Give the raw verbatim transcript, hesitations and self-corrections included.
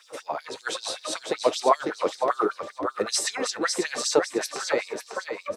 flies versus something much larger, much larger. And as soon as it recognizes something as prey,